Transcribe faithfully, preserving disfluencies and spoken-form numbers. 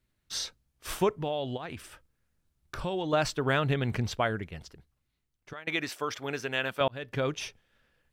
football life coalesced around him and conspired against him. Trying to get his first win as an N F L head coach.